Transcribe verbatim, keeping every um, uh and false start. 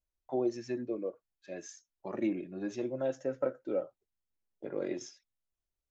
veces el dolor. O sea, es horrible. No sé si alguna vez te has fracturado, pero es